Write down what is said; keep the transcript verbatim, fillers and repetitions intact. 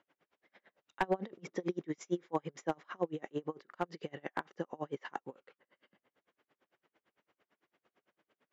I wanted Mister Lee to see for himself how we are able to come together after all his hard work.